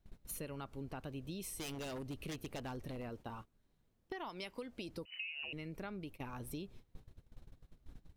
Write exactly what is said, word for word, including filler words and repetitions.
essere una puntata di dissing o di critica ad altre realtà, però mi ha colpito in entrambi i casi